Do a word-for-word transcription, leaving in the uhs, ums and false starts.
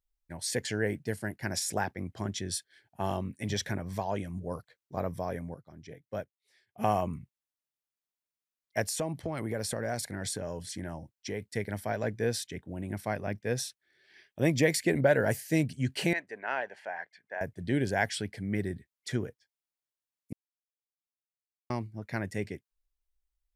you know, six or eight different kind of slapping punches, um, and just kind of volume work, a lot of volume work on Jake. But, um, at some point we got to start asking ourselves, you know, Jake taking a fight like this, Jake winning a fight like this. I think Jake's getting better. I think you can't deny the fact that the dude is actually committed to it. Um, he'll kind of take it